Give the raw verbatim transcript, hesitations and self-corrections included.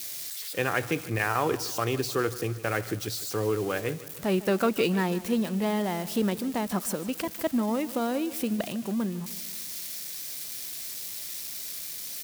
And I think now it's funny to sort of think that I could just throw it away. Thì từ câu chuyện này Thi nhận ra là khi mà chúng ta thật sự biết cách kết nối với phiên bản của mình